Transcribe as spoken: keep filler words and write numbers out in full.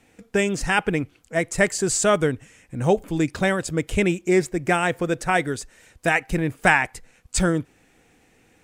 things happening at Texas Southern, and hopefully Clarence McKinney is the guy for the Tigers that can, in fact, turn